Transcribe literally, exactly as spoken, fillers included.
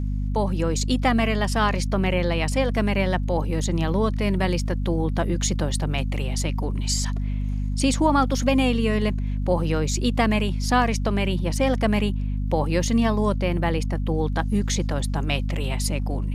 Pohjois-Itämerellä, Saaristomerellä ja Selkämerellä pohjoisen ja luoteen välistä tuulta yksitoista metriä sekunnissa. Siis huomautus veneilijöille: Pohjois-Itämeri, Saaristomeri ja Selkämeri, pohjoisen ja luoteen välistä tuulta yksitoista metriä sekunnissa.